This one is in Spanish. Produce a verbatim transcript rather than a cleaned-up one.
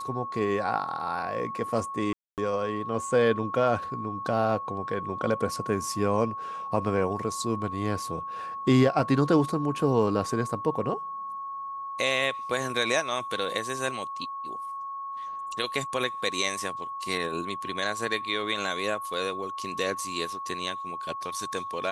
como que, ay, qué fastidio. Y no sé, nunca, nunca, como que nunca le presto atención o me veo un resumen y eso. Y a ti no te gustan mucho las series tampoco, ¿no? Eh, pues en realidad no, pero ese es el motivo. Creo que es por la experiencia, porque el- mi primera serie que yo vi en la vida fue The Walking Dead y eso tenía como catorce temporadas.